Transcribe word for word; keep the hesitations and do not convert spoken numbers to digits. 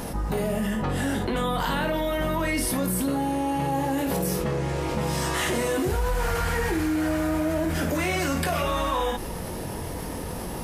Yeah, no, I don't wanna waste what's left. And on and on we'll go.